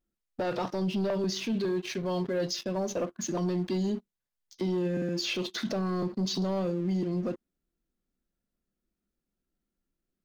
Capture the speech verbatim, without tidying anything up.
bah, partant du nord au sud, tu vois un peu la différence alors que c'est dans le même pays. Et euh, sur tout un continent, euh, oui, on voit